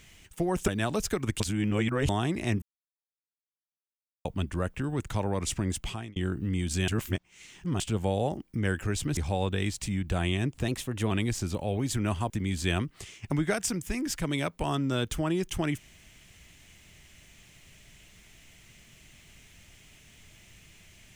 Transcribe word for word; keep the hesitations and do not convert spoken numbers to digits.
Fourth, right now let's go to the Kazunoira line and Development Director with Colorado Springs Pioneer Museum. Most of all, Merry Christmas, holidays to you, Diane. Thanks for joining us as always. We know how the museum, and we've got some things coming up on the twentieth, twenty-first.